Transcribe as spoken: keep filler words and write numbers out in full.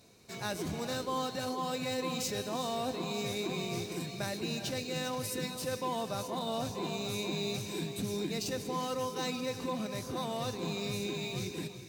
از خانواده های ریشه داری، ملیکه حسین چه با وقاری، توی شفا رو غی کهنه کاری.